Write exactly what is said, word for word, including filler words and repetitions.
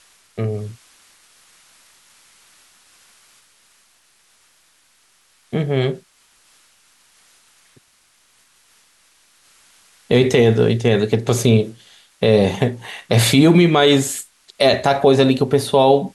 Uhum. Uhum. Eu entendo, eu entendo. Que tipo assim, é, é filme, mas é, tá coisa ali que o pessoal